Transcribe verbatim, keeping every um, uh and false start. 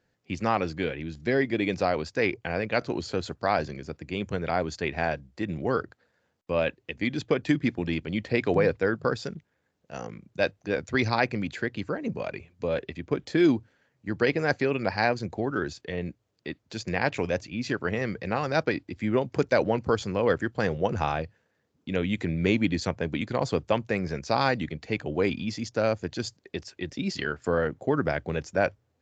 he's not as good. He was very good against Iowa State, and I think that's what was so surprising is that the game plan that Iowa State had didn't work. But if you just put two people deep and you take away a third person, um, that, that three high can be tricky for anybody. But if you put two, you're breaking that field into halves and quarters, and it just natural. That's easier for him. And not only that, but if you don't put that one person lower, if you're playing one high, you know, you can maybe do something, but you can also thump things inside. You can take away easy stuff. It just, it's, it's easier for a quarterback when it's that